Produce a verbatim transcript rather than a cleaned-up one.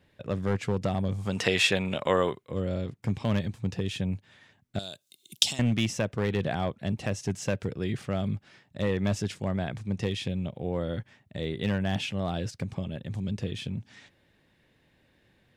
a virtual D O M implementation or or a component implementation uh, can be separated out and tested separately from a message format implementation or a internationalized component implementation.